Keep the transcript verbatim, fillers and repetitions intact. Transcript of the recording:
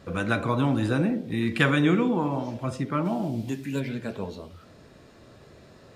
Bah, de l'accordéon des années. Et Cavagnolo, principalement? Depuis l'âge de quatorze ans.